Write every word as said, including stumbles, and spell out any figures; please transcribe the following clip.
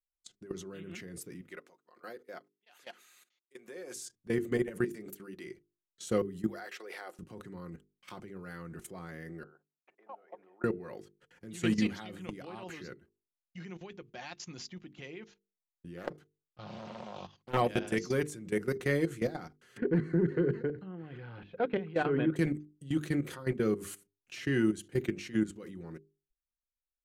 there was a random mm-hmm. chance that you'd get a Pokemon, right? Yeah. Yeah. yeah. In this, they've made everything three D. So you actually have the Pokemon hopping around or flying or in, oh, the, in the real world. And you so you have you the option. Those, you can avoid the bats in the stupid cave? Yep. Oh, and all yes. the Diglets in Diglett Cave, yeah. Oh my gosh. Okay, yeah. So I'm you in. can you can kind of choose, pick and choose what you want to do.